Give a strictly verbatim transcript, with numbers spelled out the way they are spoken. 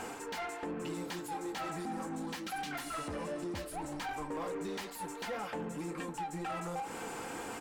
Give it to me, baby, I'm waiting. We gon' all day too, from all day too. Yeah, we gon' keep it on up.